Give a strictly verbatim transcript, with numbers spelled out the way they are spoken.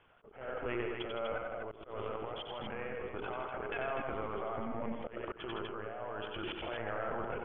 apparently it uh, was, was a lust one day. It was the talk of the town because I was on one site for two or three hours just playing around with it.